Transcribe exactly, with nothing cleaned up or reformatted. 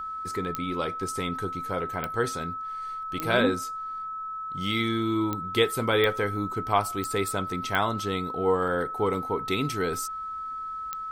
is going to be like the same cookie cutter kind of person, because mm-hmm. you get somebody up there who could possibly say something challenging or quote unquote dangerous.